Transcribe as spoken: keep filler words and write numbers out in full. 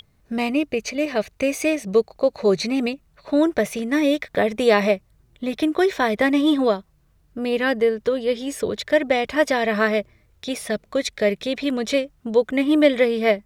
मैंने पिछले हफ्ते से इस बुक को खोजने में ख़ून पसीना एक कर दिया है, लेकिन कोई फायदा नहीं हुआ। मेरा दिल तो यही सोचकर बैठा जा रहा है कि सब कुछ करके भी मुझे बुक नहीं मिल रही है।